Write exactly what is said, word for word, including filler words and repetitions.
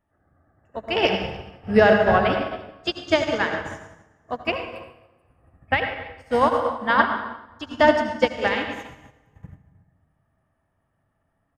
Okay, we are following zigzag lines. Okay, right? So now tick the zigzag lines.